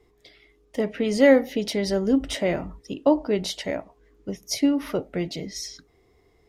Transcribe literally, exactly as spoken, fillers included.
The preserve features a loop trail, the Oak Ridge Trail, with two footbridges.